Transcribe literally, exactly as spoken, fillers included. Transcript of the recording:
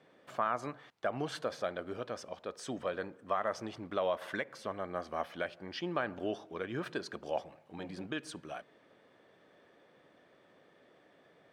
Phasen, da muss das sein, da gehört das auch dazu, weil dann war das nicht ein blauer Fleck, sondern das war vielleicht ein Schienbeinbruch oder die Hüfte ist gebrochen, um in diesem Bild zu bleiben.